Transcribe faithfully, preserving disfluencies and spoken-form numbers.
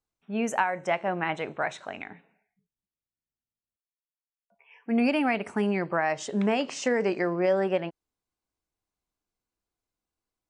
use our Deco Magic brush cleaner. When you're getting ready to clean your brush, make sure that you're really getting